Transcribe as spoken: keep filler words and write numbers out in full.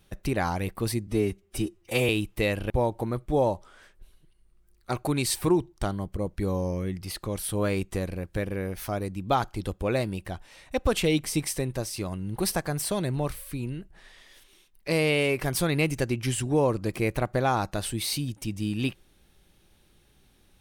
attirare i cosiddetti hater. Un po' come può, alcuni sfruttano proprio il discorso hater per fare dibattito, polemica. E poi c'è XXXTentacion. In questa canzone Morphine, è canzone inedita di Juice world che è trapelata sui siti di leak